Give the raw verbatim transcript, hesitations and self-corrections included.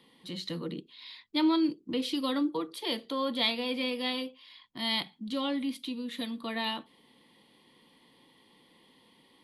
চেষ্টা করি। যেমন বেশি গরম পড়ছে তো জায়গায় জায়গায় আহ, জল ডিস্ট্রিবিউশন করা,